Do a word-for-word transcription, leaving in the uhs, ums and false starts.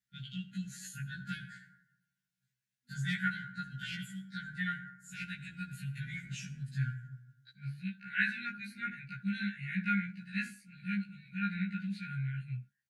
وتطبق سنتك تصديقا تقدير فوق تفكير ساعدك جدا في الكارير والشغل بتاعك. بالظبط انا عايز اقول لك اصلا انت كل يعني انت لما بتدرس مجرد مجرد ان انت توصل للمعلومه